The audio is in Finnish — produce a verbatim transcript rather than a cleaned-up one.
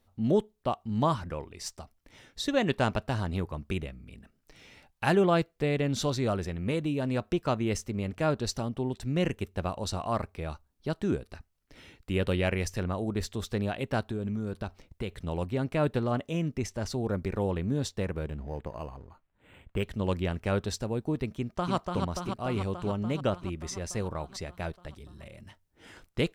mutta mahdollista. Syvennytäänpä tähän hiukan pidemmin. Älylaitteiden, sosiaalisen median ja pikaviestimien käytöstä on tullut merkittävä osa arkea ja työtä. Tietojärjestelmäuudistusten ja etätyön myötä teknologian käytöllä on entistä suurempi rooli myös terveydenhuoltoalalla. Teknologian käytöstä voi kuitenkin tahattomasti aiheutua negatiivisia seurauksia käyttäjilleen.